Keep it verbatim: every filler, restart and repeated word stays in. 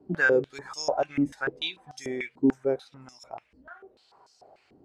de bureau administratif du gouvernorat.